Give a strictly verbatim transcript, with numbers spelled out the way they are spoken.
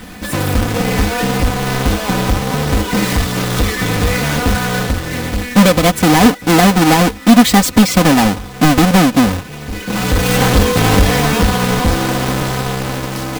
Bederatzi lau, lau bi lau, hiru zazpi zero lau. Bilbo Iru.